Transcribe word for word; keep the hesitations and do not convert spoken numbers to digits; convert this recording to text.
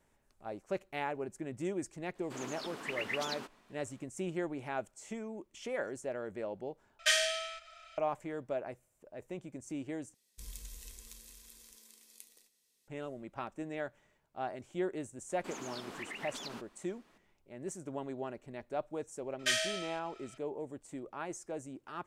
Uh, you click Add. What it's going to do is connect over the network to our drive. And as you can see here, we have two shares that are available. Cut off here, but I, th I think you can see here's panel when we popped in there. Uh, and here is the second one, which is test number two. And this is the one we want to connect up with. So what I'm going to do now is go over to iSCSI options.